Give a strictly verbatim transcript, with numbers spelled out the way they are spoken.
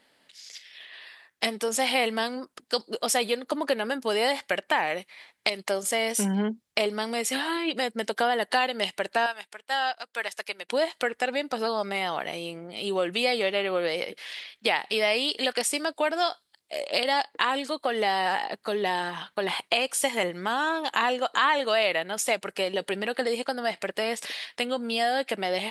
Entonces el man, co o sea, yo como que no me podía despertar. Entonces, Ujú. el man me decía: "Ay", me me tocaba la cara y me despertaba, me despertaba, pero hasta que me pude despertar bien pasó como media hora y y volvía a llorar y volvía. Ya, y de ahí lo que sí me acuerdo e era algo con la con la con las exes del man, algo algo era, no sé, porque lo primero que le dije cuando me desperté es: "Tengo miedo de que me dejes